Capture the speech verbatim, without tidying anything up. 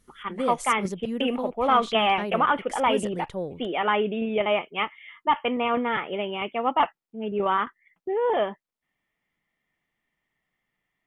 หันเข้ากันธีมของพวกเราแกแกว่าเอาชุดอะไรดีแบบสีอะไรดีอะไรอย่างเงี้ยแบบเป็นแนวไหนอะไรเงี้ยแกว่าแบบไงดีวะเออ